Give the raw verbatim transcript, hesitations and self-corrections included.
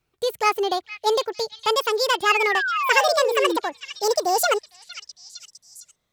Quiz ക്ലാസ്സിനിടെ എന്റെ കുട്ടി തന്റെ സംഗീത അധ്യാപകനോട് സഹകരിക്കാൻ വിസമ്മതിച്ചപ്പോൾ എനിക്ക് ദേഷ്യം വന്നു.